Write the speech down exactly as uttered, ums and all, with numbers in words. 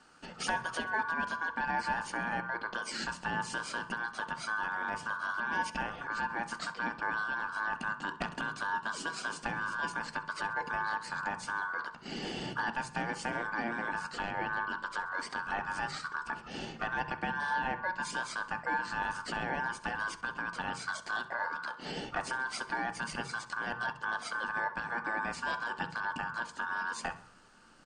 Все-таки готовить не поражаться, буду пить шестнадцать, сотеники подсиливались на английской. Уже двадцать четвёртого июня в девятнадцать апдейте и би си составил известно, что Петербург не обсуждаться не будет. А это ставит серьезное разочарование для петербургских правозащитников. Однако помимо работы сессии такое же разочарование стали испытывать российские проводы. Оценив ситуацию с российскими объектами в Северной Белгородской исследователи комментаторов становились